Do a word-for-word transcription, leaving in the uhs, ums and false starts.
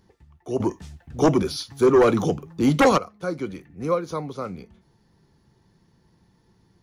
五分。五分です。ゼロ割五分。で、糸原、大巨人、に割さんぶさん厘。